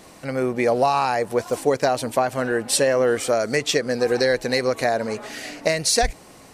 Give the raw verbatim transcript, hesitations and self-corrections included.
And we will be alive with the four thousand five hundred sailors, uh, midshipmen that are there at the Naval Academy. And second,